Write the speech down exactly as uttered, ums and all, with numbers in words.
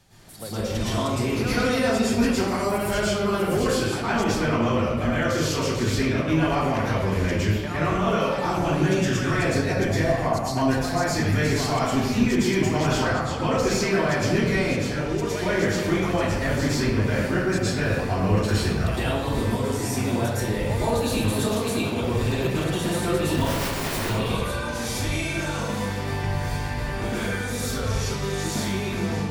Yeah, this winter I'm going to fast on the horses. I always been on Moto, America's social casino. You know, I've won a couple of majors. And on Moto, I've won majors, grands, and epic jackpots on their classic Vegas slots with huge, huge bonus rounds. Moto Casino adds new games and awards players free coins every single day. Rip and spin on Moto Casino. Download the Moto Casino app today. Moto Casino, social casino.